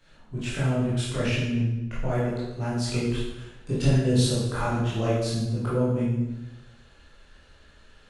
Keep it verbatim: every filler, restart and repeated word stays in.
which found expression in twilight landscapes, the tenderness of cottage lights, and the gloaming